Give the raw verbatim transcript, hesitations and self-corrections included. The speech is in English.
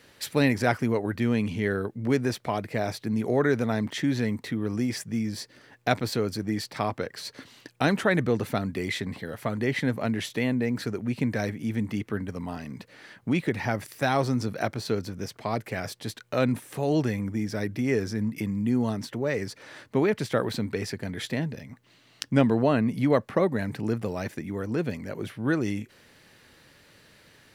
explain exactly what we're doing here with this podcast in the order that I'm choosing to release these episodes of these topics. I'm trying to build a foundation here, a foundation of understanding so that we can dive even deeper into the mind. We could have thousands of episodes of this podcast just unfolding these ideas in, in nuanced ways, but we have to start with some basic understanding. Number one, you are programmed to live the life that you are living. That was really